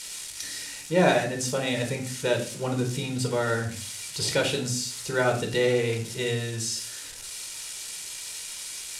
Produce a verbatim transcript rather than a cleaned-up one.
Yeah, and it's funny, I think that one of the themes of our discussions throughout the day is